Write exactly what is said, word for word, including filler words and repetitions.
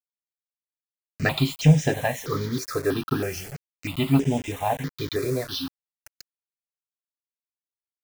Ma question s'adresse au ministre de l'Écologie, du Développement durable et de l'Énergie.